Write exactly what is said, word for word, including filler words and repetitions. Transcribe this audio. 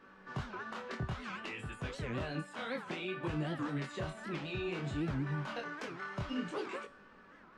Is this a chance or fate whenever it's just me and you?